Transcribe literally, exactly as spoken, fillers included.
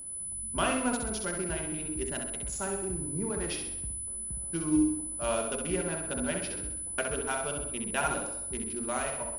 My Investments twenty nineteen is an exciting new addition to uh, the B M M convention that will happen in Dallas in July of